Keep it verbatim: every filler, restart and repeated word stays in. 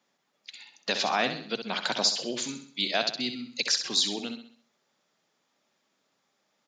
Der Verein wird nach Katastrophen wie Erdbeben, Explosionen